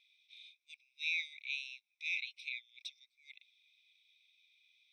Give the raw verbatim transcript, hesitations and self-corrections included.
would wear a body camera to record it.